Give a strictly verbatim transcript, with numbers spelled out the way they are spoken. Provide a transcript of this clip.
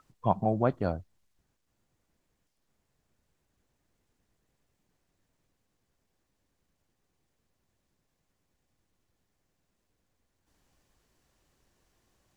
ngọt ngon quá trời.